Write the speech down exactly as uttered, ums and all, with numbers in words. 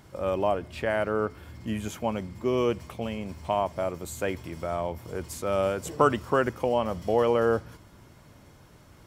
a lot of chatter. You just want a good, clean pop out of a safety valve. It's, uh, it's pretty critical on a boiler.